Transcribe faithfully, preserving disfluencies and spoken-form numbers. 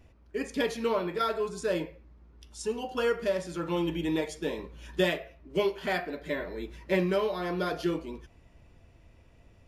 It's catching on. The guy goes to say, single-player passes are going to be the next thing. That won't happen, apparently. And no, I am not joking.